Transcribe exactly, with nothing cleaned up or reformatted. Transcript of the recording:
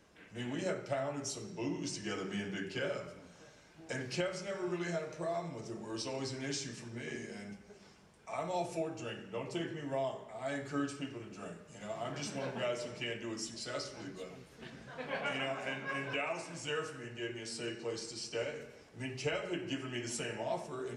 I mean, we have pounded some booze together, me and Big Kev. And Kev's never really had a problem with it, where it's always an issue for me. And I'm all for drinking, don't take me wrong. I encourage people to drink. You know, I'm just one of the guys who can't do it successfully, but, you know, and, and Dallas was there for me and gave me a safe place to stay. I mean, Kev had given me the same offer, and